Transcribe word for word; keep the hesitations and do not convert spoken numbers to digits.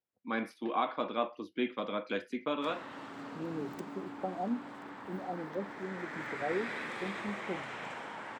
Meinst du a Quadrat plus b Quadrat gleich c Quadrat? Nee, nee, ich fange an in einem rechtwinkligen Dreieck und einen Punkt.